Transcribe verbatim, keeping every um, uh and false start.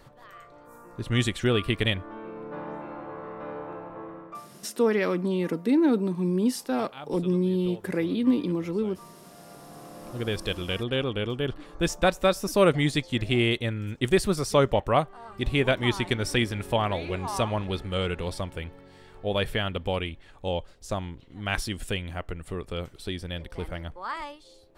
This music's really kicking in. Історія однієї родини, одного міста, однієї країни і, можливо... Look at this, diddle, diddle, diddle, diddle, diddle. This, that's, that's the sort of music you'd hear in... If this was a soap opera, you'd hear that music in the season final when someone was murdered or something. Or they found a body, or some massive thing happened for the season end cliffhanger.